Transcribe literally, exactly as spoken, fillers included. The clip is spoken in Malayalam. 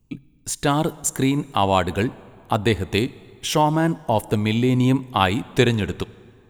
സ്റ്റാർ സ്ക്രീൻ അവാർഡുകൾ അദ്ദേഹത്തെ ഷോമാൻ ഓഫ് ദ മില്ലേനിയം ആയി തിരഞ്ഞെടുത്തു.